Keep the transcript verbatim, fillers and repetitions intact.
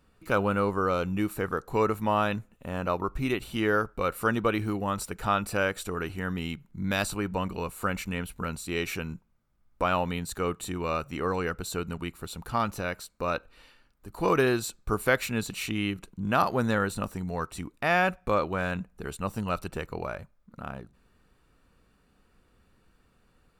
I went over a new favorite quote of mine, and I'll repeat it here, but for anybody who wants the context or to hear me massively bungle a French name's pronunciation, by all means go to uh, the earlier episode in the week for some context. But the quote is, "Perfection is achieved not when there is nothing more to add, but when there is nothing left to take away." And I